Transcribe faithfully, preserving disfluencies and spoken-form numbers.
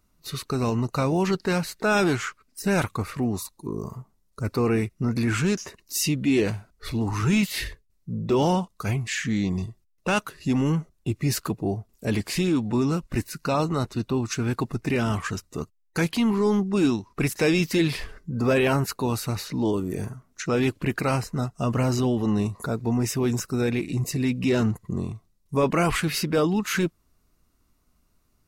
Иисус сказал: на кого же ты оставишь церковь русскую, которой надлежит тебе служить до кончины? Так ему, епископу Алексею, было предсказано от святого человека патриаршества. Каким же он был? Представитель дворянского сословия, человек прекрасно образованный, как бы мы сегодня сказали, интеллигентный, вобравший в себя лучшие